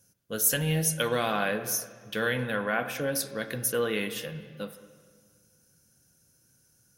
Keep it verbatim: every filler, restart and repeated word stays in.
Licinius arrives during their rapturous reconciliation. The